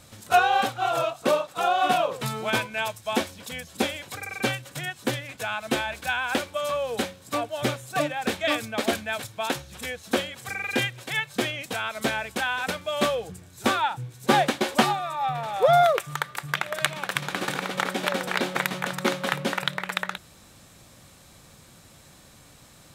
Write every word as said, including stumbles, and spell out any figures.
Oh, oh, oh, oh, whenever she kiss me, it hits me, dynamite, dynamo. I wanna say that again. Whenever she kiss me, it hits me, dynamite, dynamo. Ah, hey, ah. Woo!